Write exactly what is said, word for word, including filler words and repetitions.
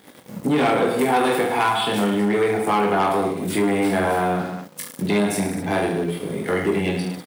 you know, if you had like a passion or you really have thought about like doing uh, dancing competitively or getting into